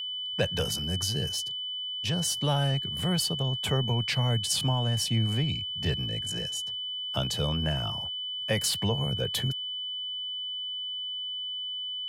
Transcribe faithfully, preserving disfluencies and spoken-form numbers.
that doesn't exist. Just like versatile turbocharged small S U V didn't exist. Until now. Explore the two